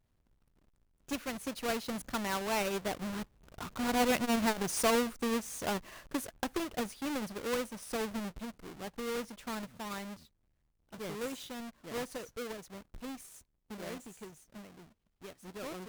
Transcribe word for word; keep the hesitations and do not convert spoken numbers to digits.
different situations come our way that we're like, oh God, I don't know how to solve this. Because uh, I think as humans, we're always a solving people. Like, we always are trying to find a yes. solution. Yes. We also always want peace, you know, yes. because, I mean, yes, we don't want